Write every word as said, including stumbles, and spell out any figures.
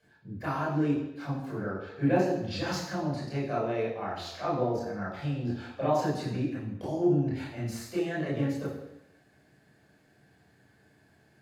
Godly comforter who doesn't just come to take away our struggles and our pains, but also to be emboldened and stand against the